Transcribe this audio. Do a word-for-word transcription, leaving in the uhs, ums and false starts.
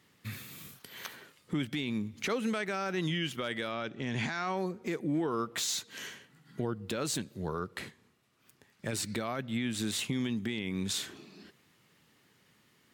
who's being chosen by God and used by God, and how it works or doesn't work as God uses human beings